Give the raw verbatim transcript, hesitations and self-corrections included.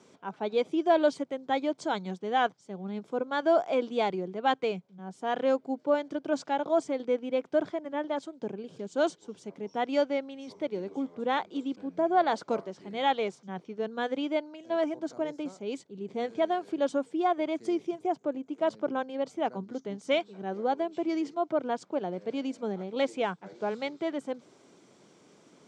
Ha fallecido a los setenta y ocho años de edad, según ha informado el diario El Debate. Nassarre ocupó, entre otros cargos, el de director general de Asuntos Religiosos, subsecretario de Ministerio de Cultura y diputado a las Cortes Generales. Nacido en Madrid en mil novecientos cuarenta y seis y licenciado en Filosofía, Derecho y Ciencias Políticas por la Universidad Complutense y graduado en Periodismo por la Escuela de Periodismo de la Iglesia. Actualmente desempeña